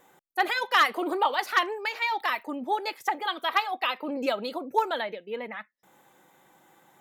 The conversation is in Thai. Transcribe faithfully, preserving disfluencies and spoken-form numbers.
ฉันให้โอกาสคุณคุณบอกว่าฉันไม่ให้โอกาสคุณพูดเนี่ยฉันกำลังจะให้โอกาสคุณเดี๋ยวนี้คุณพูดมาเลยเดี๋ยวนี้เลยนะ